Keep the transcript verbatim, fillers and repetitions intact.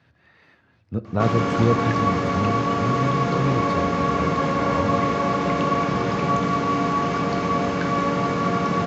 너, 나도 기억하지 못하는